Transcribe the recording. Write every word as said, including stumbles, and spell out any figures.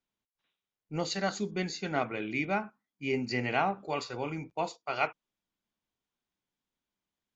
No serà subvencionable l'I V A i en general qualsevol impost pagat.